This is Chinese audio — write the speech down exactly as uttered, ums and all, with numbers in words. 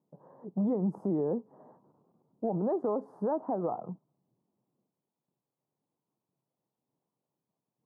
眼前，我们那时候实在太软了。